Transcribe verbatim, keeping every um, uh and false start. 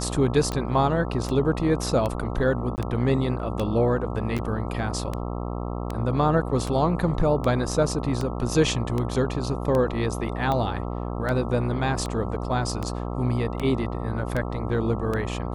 next to a distant monarch is liberty itself compared with the dominion of the lord of the neighboring castle. And the monarch was long compelled by necessities of position to exert his authority as the ally rather than the master of the classes whom he had aided in effecting their liberation.